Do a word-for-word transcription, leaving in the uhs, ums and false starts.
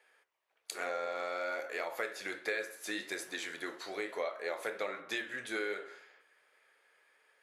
Euh, et en fait, il le teste, tu sais, il teste des jeux vidéo pourris, quoi. Et en fait, dans le début de...